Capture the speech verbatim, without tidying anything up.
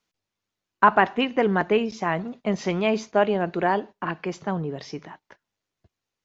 A partir del mateix any ensenyà història natural a aquesta universitat.